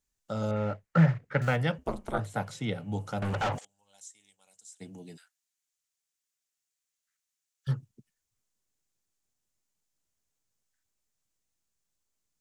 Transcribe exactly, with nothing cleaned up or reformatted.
Eee, kenanya per transaksi ya, bukan akumulasi lima ratus ribu gitu.